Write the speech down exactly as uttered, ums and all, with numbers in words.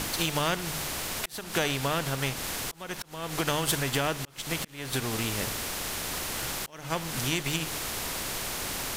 ईमान किस्म का ईमान हमें हमारे तमाम गुनाहों से निजात बख्शने के लिए ज़रूरी है। और हम ये भी